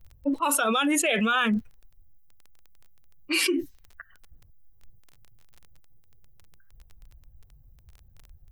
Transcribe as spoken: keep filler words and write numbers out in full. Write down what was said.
ความสามารถพิเศษมาก